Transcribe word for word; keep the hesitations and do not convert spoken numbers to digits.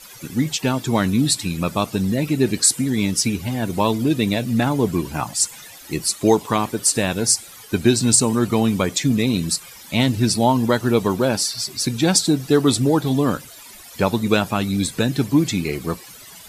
reached out to our news team about the negative experience he had while living at Malibu House, its for-profit status, the business owner going by two names, and his long record of arrests suggested there was more to learn. W F I U's Benta Boutier reported.